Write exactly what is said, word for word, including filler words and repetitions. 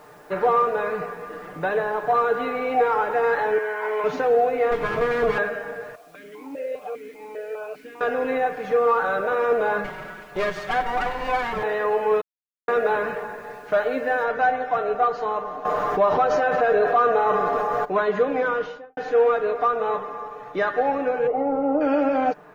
عظاما بلى قادرين على أن نسوي بنانه بل يريد الإنسان ليفجر أمامه يسأل أيان يوم القيامة فإذا برق البصر وخسف القمر وجمع الشمس والقمر يقول الإنسان